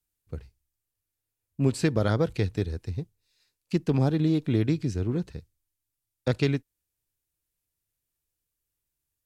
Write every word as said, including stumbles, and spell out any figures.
پڑھی۔ مجھ سے برابر کہتے رہتے ہیں کہ تمہارے لیے ایک لیڈی کی ضرورت ہے، اکیلے